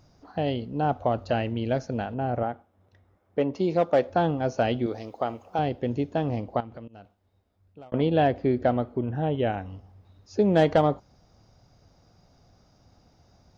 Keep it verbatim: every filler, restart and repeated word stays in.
ให้น่าพอใจมีลักษณะน่ารักเป็นที่เข้าไปตั้งอาศัยอยู่แห่งความใคร่เป็นที่ตั้งแห่งความกำหนัดเหล่านี้แลคือกามคุณห้าอย่างซึ่งในกาม